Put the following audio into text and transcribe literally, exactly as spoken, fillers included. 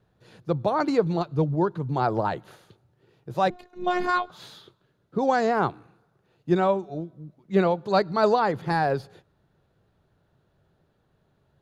The body of my, the work of my life. It's like my house, who I am. You know, you know, like my life has